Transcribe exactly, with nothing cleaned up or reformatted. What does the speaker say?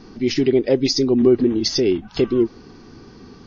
be shooting in every single movement you see, keeping you